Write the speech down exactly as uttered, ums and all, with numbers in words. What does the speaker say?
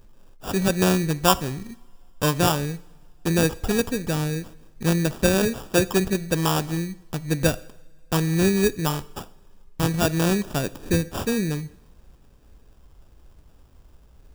who had learned the button, or guide, the most primitive guide, when the fairies first entered the margin of the depth on moonlit nights, and had known sight to have seen them.